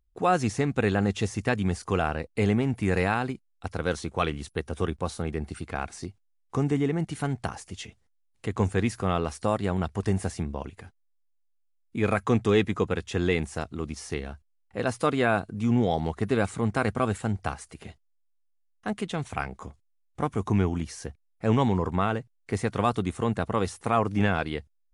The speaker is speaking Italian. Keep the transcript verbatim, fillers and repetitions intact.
quasi sempre la necessità di mescolare elementi reali, attraverso i quali gli spettatori possono identificarsi, con degli elementi fantastici, che conferiscono alla storia una potenza simbolica. Il racconto epico per eccellenza, l'Odissea, è la storia di un uomo che deve affrontare prove fantastiche. Anche Gianfranco, proprio come Ulisse, è un uomo normale che si è trovato di fronte a prove straordinarie